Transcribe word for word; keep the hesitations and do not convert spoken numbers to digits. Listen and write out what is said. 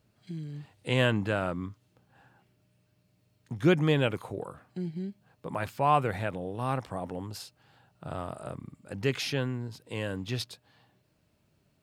Mm. And um, good men at a core. Mm-hmm. But my father had a lot of problems, uh, um, addictions, and just